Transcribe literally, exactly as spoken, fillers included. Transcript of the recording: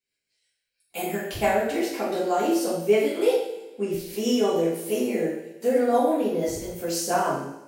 And her characters come to life so vividly. We feel their fear, their loneliness, and for some,